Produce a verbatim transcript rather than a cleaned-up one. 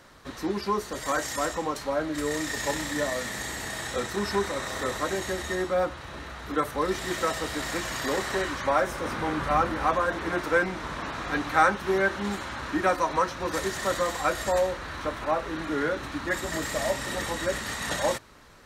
Zuschuss, das heißt zwei Komma zwei Millionen bekommen wir als äh, Zuschuss, als äh, Fördergeldgeber. Und da freue ich mich, dass das jetzt richtig losgeht. Ich weiß, dass momentan die Arbeiten innen drin entkernt werden, wie das auch manchmal so ist bei so einem Altbau. Ich habe gerade eben gehört, die Decke musste auch immer komplett aus.